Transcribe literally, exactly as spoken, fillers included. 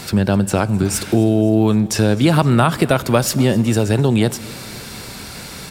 du mir damit sagen willst. Und äh, wir haben nachgedacht, was wir in dieser Sendung jetzt